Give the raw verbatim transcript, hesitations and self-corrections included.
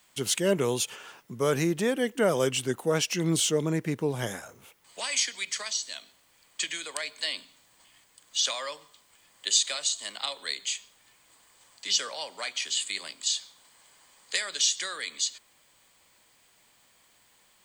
of scandals, but he did acknowledge the questions so many people have. Why should we trust them to do the right thing? Sorrow, disgust, and outrage. These are all righteous feelings. They are the stirrings